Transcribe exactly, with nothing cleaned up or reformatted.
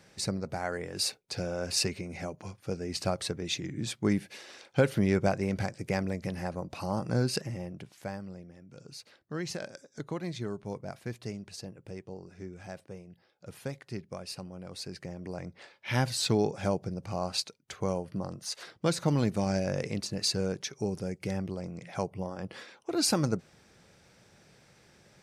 some of the barriers to seeking help for these types of issues. We've heard from you about the impact that gambling can have on partners and family members. Marisa, according to your report, about fifteen percent of people who have been affected by someone else's gambling have sought help in the past twelve months, most commonly via internet search or the gambling helpline. What are some of the